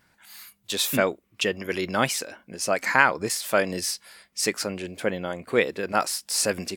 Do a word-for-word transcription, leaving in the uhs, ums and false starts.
just felt mm. generally nicer. And it's like, how? This phone is six hundred twenty-nine quid and that's seventy